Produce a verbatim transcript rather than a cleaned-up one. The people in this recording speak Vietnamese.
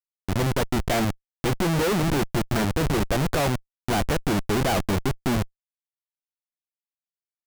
Minh Vatican để tuyên bố những người thiệt mạng trong vụ tấn công là các vị chủ đạo của Putin.